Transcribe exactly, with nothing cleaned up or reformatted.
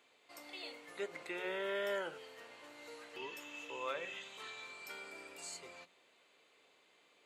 Good girl. Two, four, six.